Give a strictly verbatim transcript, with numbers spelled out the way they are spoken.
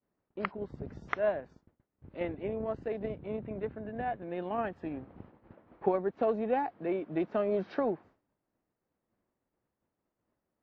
equals success. And anyone say anything different than that, then they lying to you. Whoever tells you that, they they telling you the truth.